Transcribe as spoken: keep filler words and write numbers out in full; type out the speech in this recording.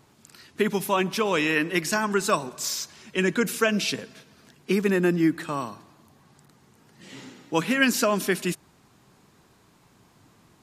People find joy in exam results, in a good friendship, even in a new car. Well, here in Psalm fifty-three,